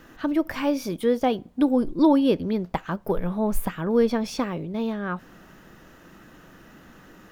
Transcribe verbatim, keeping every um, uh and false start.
他们就开始就是在落落叶里面打滚，然后洒落叶像下雨那样啊。